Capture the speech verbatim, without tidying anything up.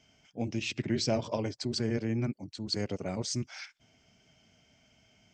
Und ich begrüße auch alle Zuseherinnen und Zuseher da draußen.